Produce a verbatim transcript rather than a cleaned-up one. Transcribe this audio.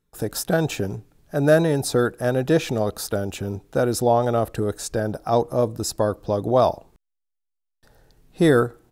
extension, and then insert an additional extension that is long enough to extend out of the spark plug well. Here,